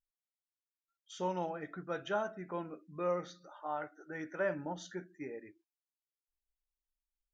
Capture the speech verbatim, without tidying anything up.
Sono equipaggiati con Burst Heart dei Tre Moschettieri.